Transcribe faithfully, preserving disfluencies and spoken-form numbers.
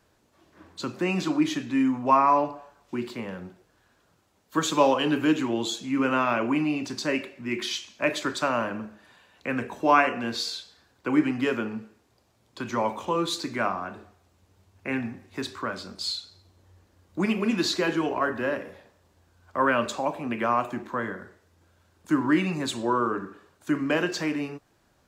Some things that we should do while we can. First of all, individuals, you and I, we need to take the ex extra time and the quietness that we've been given to draw close to God and His presence. We need, we need to schedule our day around talking to God through prayer, through reading His Word, through meditating